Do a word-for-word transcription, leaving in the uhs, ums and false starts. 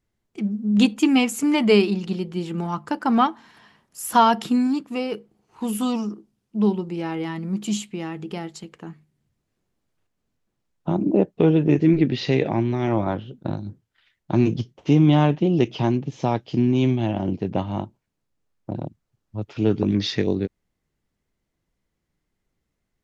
Gittiği mevsimle de ilgilidir muhakkak ama sakinlik ve huzur dolu bir yer, yani müthiş bir yerdi gerçekten. Ben de hep böyle dediğim gibi şey anlar var. Ee, Hani gittiğim yer değil de kendi sakinliğim herhalde daha e, hatırladığım bir şey oluyor.